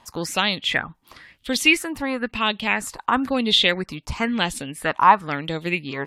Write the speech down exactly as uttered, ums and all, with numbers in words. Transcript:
School Science Show. For season three of the podcast, I'm going to share with you ten lessons that I've learned over the years